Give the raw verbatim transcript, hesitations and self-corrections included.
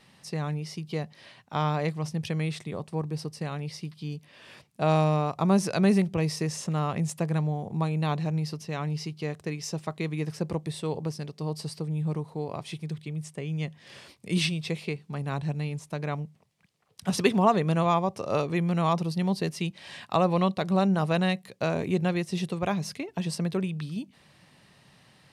sociální sítě a jak vlastně přemýšlí o tvorbě sociálních sítí. Uh, Amazing Places na Instagramu mají nádherné sociální sítě, které se fakt je vidět, jak se propisují obecně do toho cestovního ruchu a všichni to chtějí mít stejně. Jižní Čechy mají nádherný Instagram. Asi bych mohla vyjmenovávat, vyjmenovat hrozně moc věcí, ale ono takhle navenek, jedna věc je, že to vypadá hezky a že se mi to líbí.